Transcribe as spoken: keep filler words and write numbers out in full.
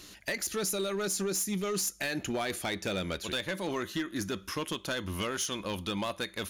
Express L R S receivers and Wi-Fi telemetry. What I have over here is the prototype version of the Matek F